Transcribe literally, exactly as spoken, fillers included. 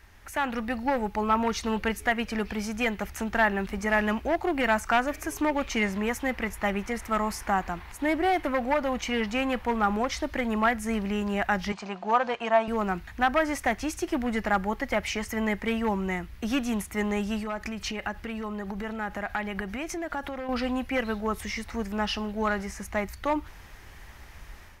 Александру Беглову, полномочному представителю президента в Центральном федеральном округе, рассказовцы смогут через местное представительство Росстата. С ноября этого года учреждение полномочно принимать заявления от жителей города и района. На базе статистики будет работать общественная приемная. Единственное ее отличие от приемной губернатора Олега Бетина, которая уже не первый год существует в нашем городе, состоит в том,